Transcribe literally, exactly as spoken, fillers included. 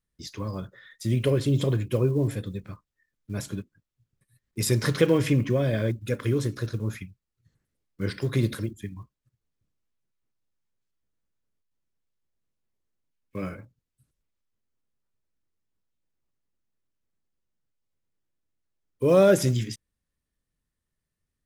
L'histoire, c'est Victor, c'est une histoire de Victor Hugo, en fait, au départ. Masque de... Et c'est un très très bon film, tu vois. Et avec DiCaprio, c'est un très très bon film. Mais je trouve qu'il est très bien fait, moi. Ouais. Ouais, c'est difficile.